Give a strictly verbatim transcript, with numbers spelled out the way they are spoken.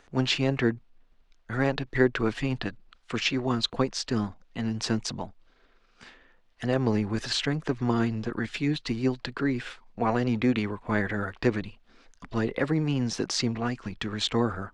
When she entered, her aunt appeared to have fainted, for she was quite still and insensible. And Emily, with a strength of mind that refused to yield to grief, while any duty required her activity, applied every means that seemed likely to restore her.